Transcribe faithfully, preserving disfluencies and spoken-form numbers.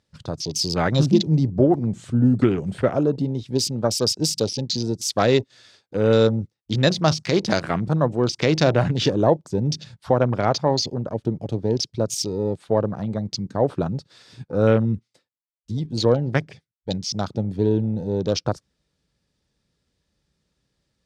hat sozusagen. Es geht Mhm. um die Bodenflügel. Und für alle, die nicht wissen, was das ist, das sind diese zwei, ähm, ich nenne es mal Skaterrampen, obwohl Skater da nicht erlaubt sind, vor dem Rathaus und auf dem Otto-Wels-Platz äh, vor dem Eingang zum Kaufland. Ähm, die sollen weg, wenn es nach dem Willen äh, der Stadt